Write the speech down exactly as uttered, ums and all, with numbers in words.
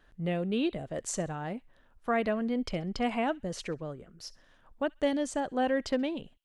No need of it, said I, for I don't intend to have Mister Williams. What then is that letter to me?